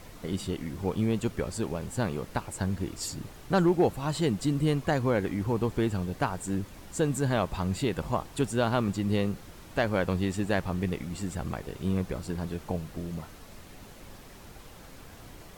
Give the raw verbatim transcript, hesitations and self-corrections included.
一些渔获，因为就表示晚上有大餐可以吃。那如果发现今天带回来的渔获都非常的大只，甚至还有螃蟹的话，就知道他们今天带回来的东西是在旁边的鱼市场买的，因为表示它就是公估嘛。